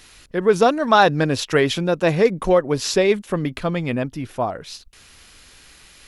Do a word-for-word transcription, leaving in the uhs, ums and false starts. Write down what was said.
It was under my administration that the Hague Court was saved from becoming an empty farce.